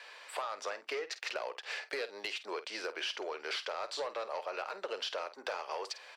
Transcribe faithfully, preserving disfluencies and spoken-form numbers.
Fahn sein Geld klaut, werden nicht nur dieser bestohlene Staat, sondern auch alle anderen Staaten daraus